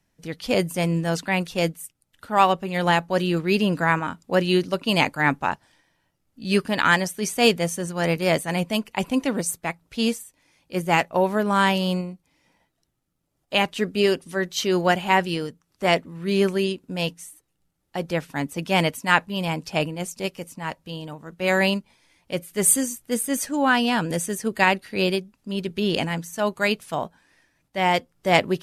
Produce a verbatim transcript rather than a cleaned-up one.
your kids and those grandkids curl up in your lap. What are you reading, Grandma? What are you looking at, Grandpa? You can honestly say this is what it is. And I think I think the respect piece is that overlying attribute, virtue, what have you, that really makes a difference. Again, it's not being antagonistic. It's not being overbearing. It's this is this is who I am. This is who God created me to be. And I'm so grateful that that we